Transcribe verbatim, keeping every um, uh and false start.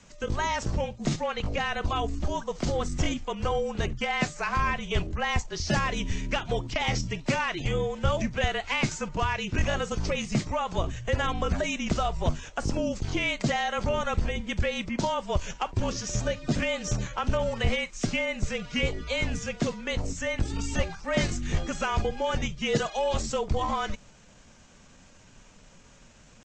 The last punk who fronted got a mouth full of false teeth. I'm known to gas a hottie and blast a shotty. Got more cash than Gotti. You don't know? You better ask somebody. Big Gunna's a crazy brother, and I'm a lady lover. A smooth kid that'll run up in your baby mother. I push a slick Benz. I'm known to hit skins and get ins and commit sins with sick friends. Cause I'm a money getter, also a honey.